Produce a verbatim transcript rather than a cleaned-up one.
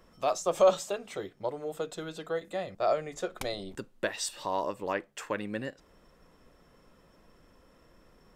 That's the first entry. Modern Warfare two is a great game. That only took me the best part of like twenty minutes.